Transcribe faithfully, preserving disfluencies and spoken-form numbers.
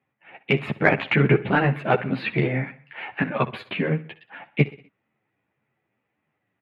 It spread through the planet's atmosphere and obscured its